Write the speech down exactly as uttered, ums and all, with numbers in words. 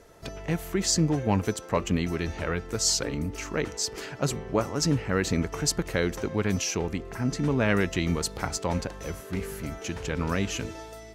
Every single one of its progeny would inherit the same traits, as well as inheriting the CRISPR code that would ensure the anti-malaria gene was passed on to every future generation.